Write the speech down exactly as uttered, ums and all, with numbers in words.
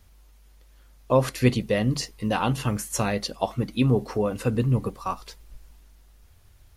Oft wird die Band in der Anfangszeit auch mit Emo-Core in Verbindung gebracht.